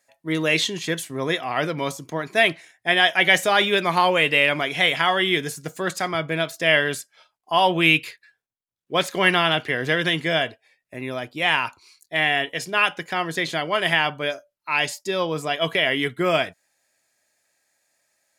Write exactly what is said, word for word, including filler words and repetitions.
relationships really are the most important thing. And I, like I saw you in the hallway today. I'm like, hey, how are you? This is the first time I've been upstairs all week. What's going on up here? Is everything good? And you're like, yeah. And it's not the conversation I want to have, but I still was like, okay, are you good?